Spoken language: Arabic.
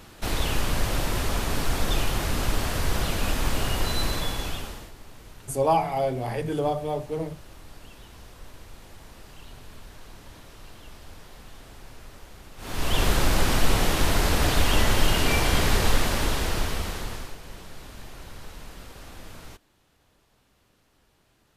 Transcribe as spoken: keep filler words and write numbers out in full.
صلاح الوحيد اللي بقى بيلعب كورة.